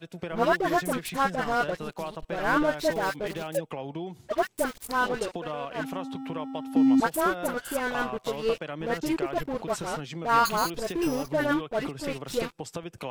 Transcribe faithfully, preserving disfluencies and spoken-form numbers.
Tu pyramidu věřím, že všichni znáte, to je taková ta pyramida jako ideálního cloudu. Od spoda infrastruktura, platforma, software a ta pyramida říká, že pokud se snažíme v jakýkoliv z těch levelů, jakýkoliv z těch vrstev postavit cloud,